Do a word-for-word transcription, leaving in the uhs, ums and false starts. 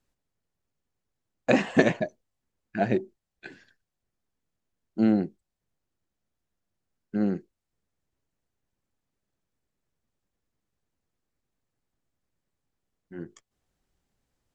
أيوة. أمم. أمم. أمم.